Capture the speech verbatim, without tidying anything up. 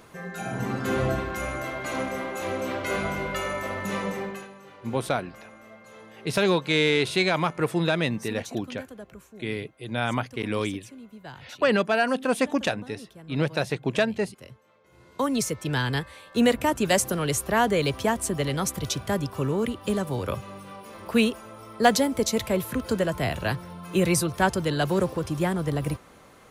En voz alta. Es algo que llega más profundamente la escucha, que nada más que el oír. Bueno, para nuestros escuchantes y nuestras escuchantes. Ogni settimana i mercati vestono le strade e le piazze delle nostre città di colori e lavoro. Qui la gente cerca il frutto della terra, il risultato del lavoro quotidiano dell'agricoltura.